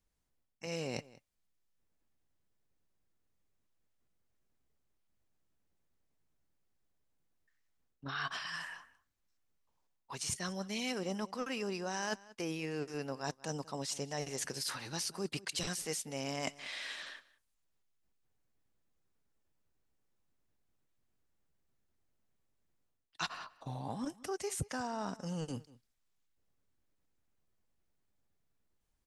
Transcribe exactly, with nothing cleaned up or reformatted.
ええ、まあ、おじさんもね、売れ残るよりはっていうのがあったのかもしれないですけど、それはすごいビッグチャンスですね。あ、本当ですか。うん。